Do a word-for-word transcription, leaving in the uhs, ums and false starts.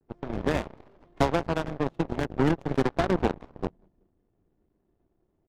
보통인데 저가사라는 것이 눈에 보일 정도로 빠르고